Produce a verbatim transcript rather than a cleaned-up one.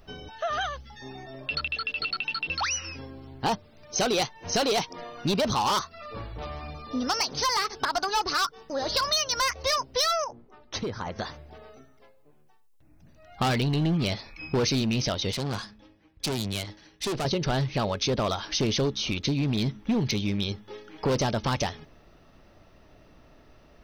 哎，小李，小李，你别跑啊！你们每次来，爸爸都要跑，我要消灭你们！biu biu。这孩子。二零零零年，我是一名小学生了。这一年，税法宣传让我知道了税收取之于民，用之于民，国家的发展。